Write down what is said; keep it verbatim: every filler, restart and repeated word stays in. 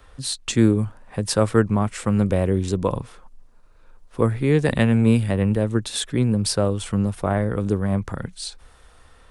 too had suffered much from the batteries above, for here the enemy had endeavored to screen themselves from the fire of the ramparts.